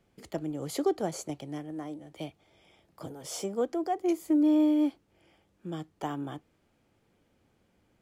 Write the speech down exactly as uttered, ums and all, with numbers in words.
行くためにお仕事はしなきゃならないので、この仕事がですねまたま